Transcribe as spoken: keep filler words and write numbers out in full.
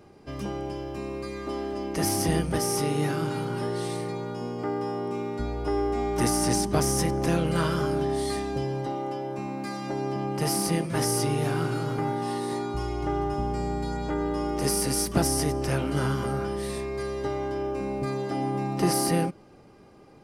Ty jsi Mesiáš, ty jsi spasitel náš, ty jsi Mesiáš, ty jsi spasitel náš, ty jsi